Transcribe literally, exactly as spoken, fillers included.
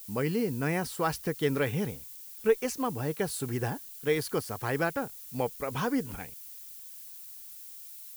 मैले नयाँ स्वास्थ्य केन्द्र हेरेँ र यसमा भएका सुविधा र यसको सफाइबाट म प्रभावित भएँ।